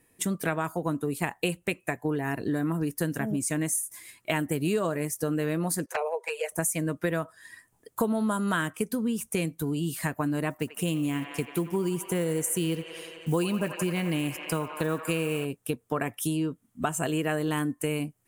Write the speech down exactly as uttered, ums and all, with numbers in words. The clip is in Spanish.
hecho un trabajo con tu hija espectacular. Lo hemos visto en transmisiones anteriores donde vemos el trabajo que ella está haciendo, pero como mamá, ¿qué tuviste en tu hija cuando era pequeña que tú pudiste decir, voy a invertir en esto, creo que, que por aquí va a salir adelante?